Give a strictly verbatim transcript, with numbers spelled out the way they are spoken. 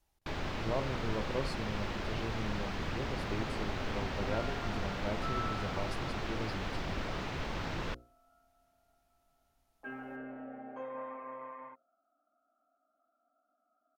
Главными вопросами на протяжении многих лет остаются правопорядок, демократия, безопасность и развитие.